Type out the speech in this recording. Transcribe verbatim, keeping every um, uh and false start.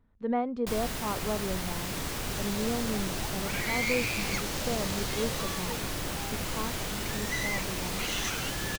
The men did their part readily now, but Emil knew that if salvation and despair made waste of them, his task became a terrible one.